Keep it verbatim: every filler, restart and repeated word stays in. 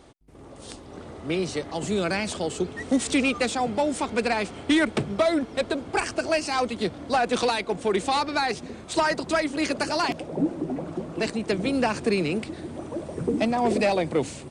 Mensen, als u een rijschool zoekt, hoeft u niet naar zo'n BOVAG-bedrijf. Hier, Beun heeft een prachtig lesautootje. Laat u gelijk op voor die vaarbewijs. Sla je toch twee vliegen tegelijk? Leg niet de wind achterin, Ink. En nou een verdelingproef.